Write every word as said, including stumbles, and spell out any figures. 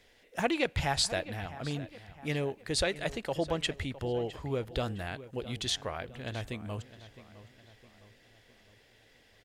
How do you get past that now? I mean, you know, because I, I think a whole bunch of people who have done that, what you described, and I think most